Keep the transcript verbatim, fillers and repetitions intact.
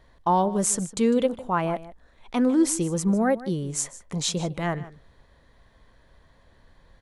All was subdued and quiet, and Lucy was more at ease than she had been.